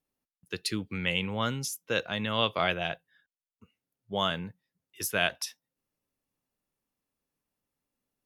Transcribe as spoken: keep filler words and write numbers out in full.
the two main ones that I know of are that one is that